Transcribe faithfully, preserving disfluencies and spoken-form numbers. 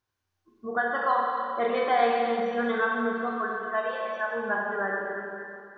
Bukatzeko, errieta egiten zion emakumezko politikari ezagun gazte bati.